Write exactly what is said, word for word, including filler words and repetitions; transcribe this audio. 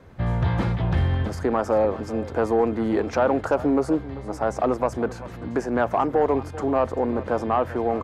Drehmeister sind Personen, die Entscheidungen treffen müssen. Das heißt, alles, was mit ein bisschen mehr Verantwortung zu tun hat und mit Personalführung,